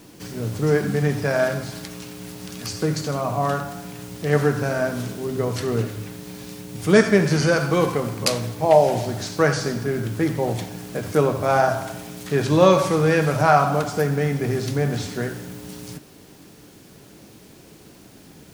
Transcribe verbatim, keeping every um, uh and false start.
You know, through it many times. It speaks to my heart every time we go through it. Philippians is that book of, of Paul's expressing to the people at Philippi his love for them and how much they mean to his ministry.